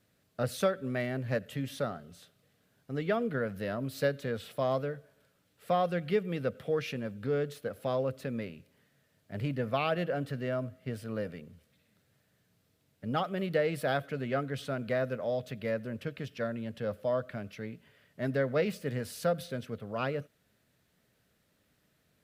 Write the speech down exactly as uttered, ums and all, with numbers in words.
A certain man had two sons, and the younger of them said to his father, Father, give me the portion of goods that falleth to me. And he divided unto them his living. And not many days after, the younger son gathered all together and took his journey into a far country, and there wasted his substance with riot.